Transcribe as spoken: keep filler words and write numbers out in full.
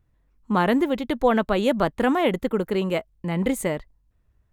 மறந்து விட்டுட்டு போன பைய பத்திரமா எடுத்து குடுக்கறீங்க. நன்றி சார்.